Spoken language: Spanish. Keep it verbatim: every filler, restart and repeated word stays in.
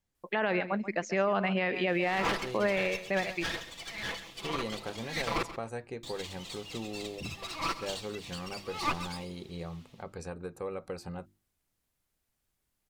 Claro, había bonificaciones y, hab- y había ese tipo de, de beneficios. Sí, en ocasiones a veces pasa que, por ejemplo, tú le das solución a una persona y, y aun- a pesar de todo la persona